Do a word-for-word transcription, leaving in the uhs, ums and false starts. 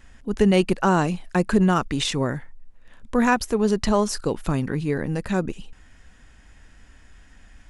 With the naked eye, I could not be sure. Perhaps there was a telescope finder here in the cubby.